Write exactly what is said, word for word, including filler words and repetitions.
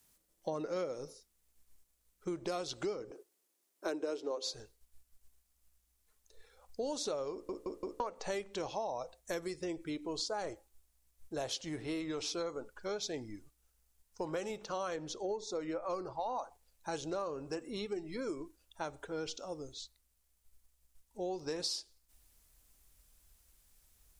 on earth who does good and does not sin. Also, do not take to heart everything people say, lest you hear your servant cursing you. For many times also your own heart has known that even you have cursed others. All this